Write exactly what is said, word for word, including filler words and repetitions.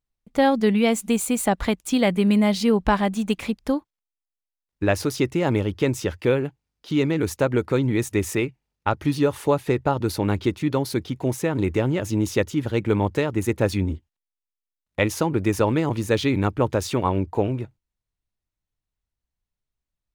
L'émetteur de l'U S D C s'apprête-t-il à déménager au paradis des cryptos? La société américaine Circle, qui émet le stablecoin U S D C, a plusieurs fois fait part de son inquiétude en ce qui concerne les dernières initiatives réglementaires des États-Unis. Elle semble désormais envisager une implantation à Hong Kong.